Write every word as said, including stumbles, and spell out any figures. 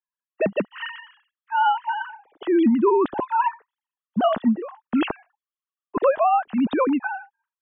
急にどうした？どうしよう。お前は緊張にさ。